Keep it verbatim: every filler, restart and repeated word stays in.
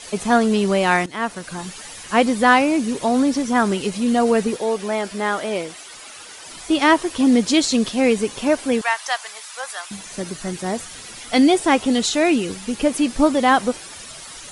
It's telling me we are in Africa. I desire you only to tell me if you know where the old lamp now is. The African magician carries it carefully wrapped up in his bosom, said the princess, and this I can assure you, because he pulled it out before.